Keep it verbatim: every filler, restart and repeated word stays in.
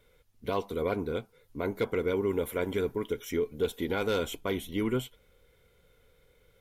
D'altra banda, manca preveure una franja de protecció destinada a espais lliures